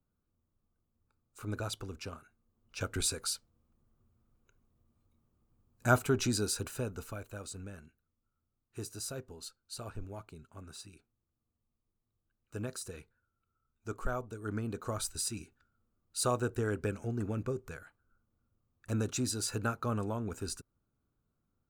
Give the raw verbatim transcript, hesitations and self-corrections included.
From the Gospel of John, chapter six. After Jesus had fed the five thousand men, his disciples saw him walking on the sea. The next day, the crowd that remained across the sea saw that there had been only one boat there, and that Jesus had not gone along with his disciples.